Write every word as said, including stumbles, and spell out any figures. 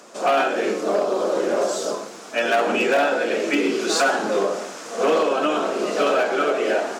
Padre Todopoderoso, en la unidad del Espíritu Santo, todo honor y toda gloria